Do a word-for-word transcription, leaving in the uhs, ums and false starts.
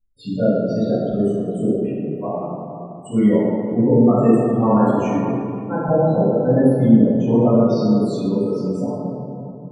期待接下来推出的作品的话，注意哦，如果你把这幅画卖出去，那空头的 N F T 呢就会到那个新的持有者身上。